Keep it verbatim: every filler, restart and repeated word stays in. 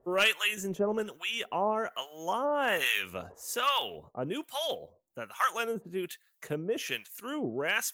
Right, ladies and gentlemen, we are live. So, a new poll that the Heartland Institute commissioned through Raspberry